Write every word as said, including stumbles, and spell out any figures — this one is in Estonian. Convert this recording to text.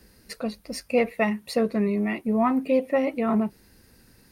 kasutas Keefe pseudonüüme Juan Keefe ja Anat.